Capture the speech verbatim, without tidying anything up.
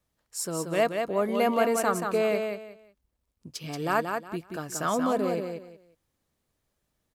सगळे पडले मरे सामके. झेलाद पिकासांव मरे.